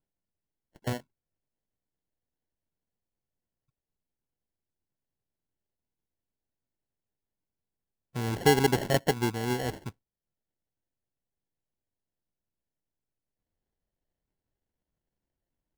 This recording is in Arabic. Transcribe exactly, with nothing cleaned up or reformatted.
الشغل بالآخر بيبقى ايه أسهل.